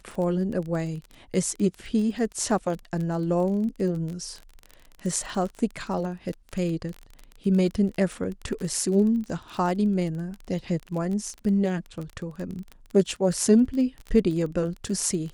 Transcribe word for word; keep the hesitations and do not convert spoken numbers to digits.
fallen away as if he had suffered a long illness. His healthy color had faded. He made an effort to assume the hearty manner that had once been natural to him, which was simply pitiable to see.